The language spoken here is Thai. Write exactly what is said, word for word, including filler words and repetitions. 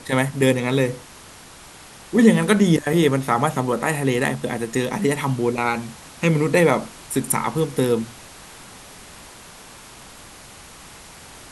ใช่ไหมเดินอย่างนั้นเลยอุ้ยอย่างนั้นก็ดีนะพี่มันสามารถสำรวจใต้ทะเลได้เผื่ออาจจะเจออารยธรรมโบราณให้มนุษย์ได้แบบศึกษาเพิ่มเติม